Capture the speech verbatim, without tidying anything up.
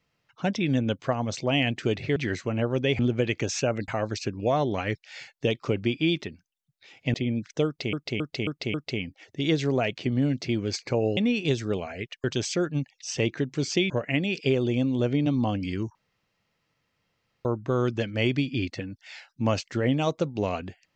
hunting in the Promised Land to adhere whenever they in Leviticus seven harvested wildlife that could be eaten. In thirteen, thirteen, thirteen, thirteen, the Israelite community was told, any Israelite, or to certain sacred procedure, or any alien living among you, or bird that may be eaten, must drain out the blood,